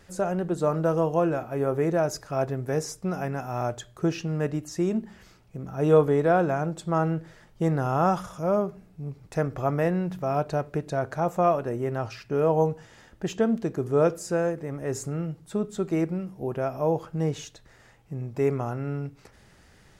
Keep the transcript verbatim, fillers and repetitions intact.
eine besondere Rolle. Ayurveda ist gerade im Westen eine Art Küchenmedizin. Im Ayurveda lernt man je nach äh, Temperament, Vata, Pitta, Kapha oder je nach Störung bestimmte Gewürze dem Essen zuzugeben oder auch nicht, indem man